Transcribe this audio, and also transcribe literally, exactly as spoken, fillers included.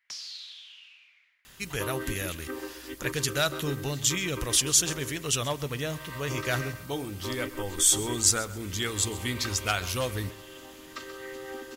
Liberal P L. Pré-candidato, bom dia para o senhor, seja bem-vindo ao Jornal da Manhã. Tudo bem, Ricardo? Bom dia, Paulo Souza, bom dia aos ouvintes da Jovem